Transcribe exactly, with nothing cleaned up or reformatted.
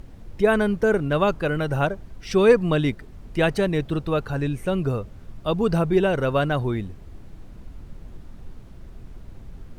त्यानंतर नवा कर्णधार शोएब मलिक त्याच्या नेतृत्वाखालील संघ अबुधाबीला रवाना होईल.